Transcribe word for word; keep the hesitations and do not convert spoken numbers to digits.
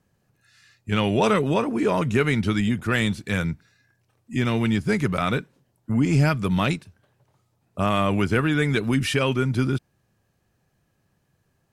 You know, what are what are we all giving to the Ukrainians? And, you know, when you think about it, we have the might uh, with everything that we've shelled into this